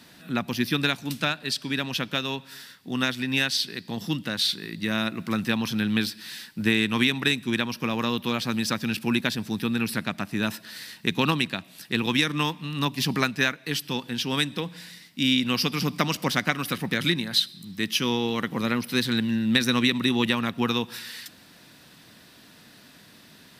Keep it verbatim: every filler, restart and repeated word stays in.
La posición de la Junta es que hubiéramos sacado unas líneas conjuntas. Ya lo planteamos en el mes de noviembre, en que hubiéramos colaborado todas las administraciones públicas en función de nuestra capacidad económica. El Gobierno no quiso plantear esto en su momento y nosotros optamos por sacar nuestras propias líneas. De hecho, recordarán ustedes, en el mes de noviembre hubo ya un acuerdo